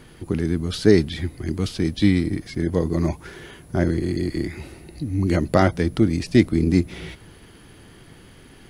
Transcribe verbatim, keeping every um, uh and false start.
Quelli dei bosseggi, i bosseggi si rivolgono ai, in gran parte ai turisti, quindi